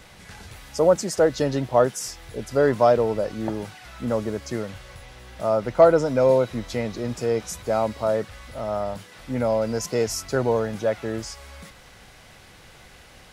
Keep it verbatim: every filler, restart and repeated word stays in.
So once you start changing parts, it's very vital that you, you know, get a tune. Uh, the car doesn't know if you've changed intakes, downpipe, uh, you know, in this case, turbo or injectors.